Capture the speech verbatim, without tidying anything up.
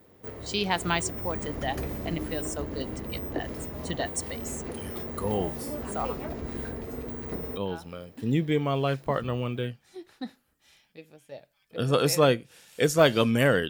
She has my support to that, and it feels so good to get that to that space. Goals. So. Goals, man. Can you be my life partner one day? Vi får se. It's, it's like it's like a marriage.